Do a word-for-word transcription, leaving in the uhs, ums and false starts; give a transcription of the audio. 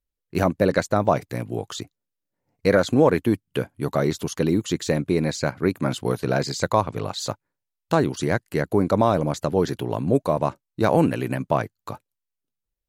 ihan pelkästään vaihteen vuoksi. Eräs nuori tyttö, joka istuskeli yksikseen pienessä Rickmansworthiläisessä kahvilassa, tajusi äkkiä, kuinka maailmasta voisi tulla mukava ja onnellinen paikka.